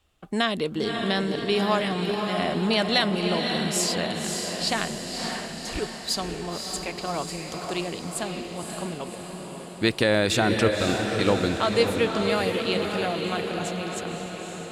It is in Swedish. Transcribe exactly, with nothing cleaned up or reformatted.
när det blir. Men vi har en medlem i lobbyns kärntrupp som ska klara av sin doktorering. Sen återkommer lobbyn. Vilka är kärntruppen i lobbyn? Ja, det är förutom jag är det Erik Löfmark och Lasse Nilsson.